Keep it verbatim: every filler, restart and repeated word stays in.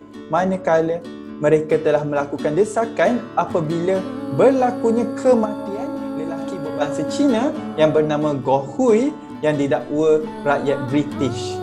manakala mereka telah melakukan desakan apabila berlakunya kematian lelaki berbangsa Cina yang bernama Goh Hui yang didakwa rakyat British.